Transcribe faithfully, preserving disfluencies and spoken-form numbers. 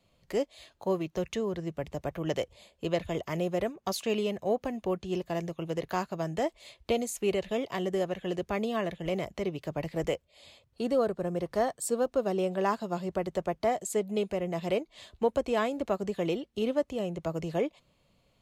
Covid தொற்று உறுதிப்படுத்தப்பட்டுள்ளது. இவர்கள் அனைவரும் ஆஸ்திரேலியன் ஓபன் போட்டியில் கலந்து கொள்வதற்காக வந்த டென்னிஸ் வீரர்கள் அல்லது அவர்களது பணியாளர்கள் என தெரிவிக்கப்படுகிறது. இது ஒருபுறம் இருக்க, சிவப்பு வலயங்களாக வகைப்படுத்தப்பட்ட சிட்னி பெருநகரின் முப்பத்தி ஐந்து பகுதிகளில் இருபத்தி ஐந்து பகுதிகள்